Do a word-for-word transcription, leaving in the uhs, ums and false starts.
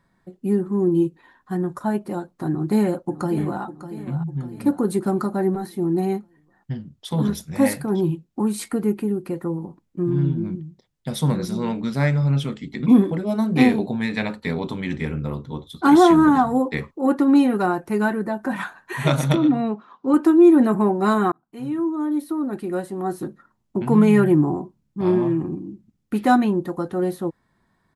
いうふうに、あの、書いてあったので、お粥は。結構時間かかりますよね。うん、そうであ、すね。確かに美味しくできるけど、ううん。いん、や、そうなんですよ。その具材の話を聞いて、んこうん、れはなんでおええ。米じゃなくてオートミールでやるんだろうってことをちょっと一瞬だけああ、お、思って。オートミールが手軽だから。しかも、オートミールの方が栄養がありそうな気がします。おう米よりん。も。うああ、ん。ビタミンとか取れそう。